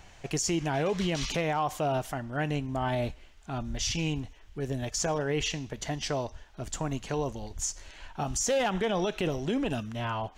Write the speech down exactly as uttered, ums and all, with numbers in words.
I can see niobium K alpha if I'm running my um, machine with an acceleration potential of twenty kilovolts. Um, say I'm going to look at aluminum now.